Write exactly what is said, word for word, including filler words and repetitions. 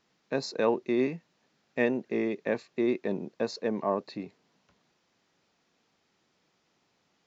S L A N A F A and S M R T